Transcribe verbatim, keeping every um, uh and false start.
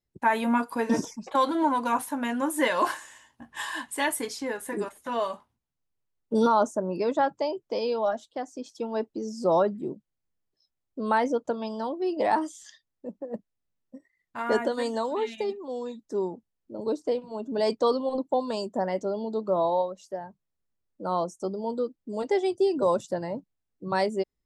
Tá aí uma coisa que todo mundo gosta, menos eu. Você assistiu? Você gostou? Nossa, amiga, eu já tentei, eu acho que assisti um episódio, mas eu também não vi graça. Eu Ah, já também não gostei sei. muito. Não gostei muito. Mulher, e todo mundo comenta, né? Todo mundo gosta. Nossa, todo mundo, muita gente gosta, né? Mas eu